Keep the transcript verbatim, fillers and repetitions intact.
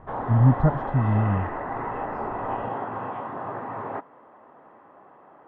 And he touched his ear.